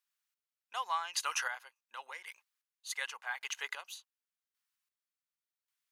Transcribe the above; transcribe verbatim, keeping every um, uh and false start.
No lines, no traffic, no waiting. Schedule package pickups?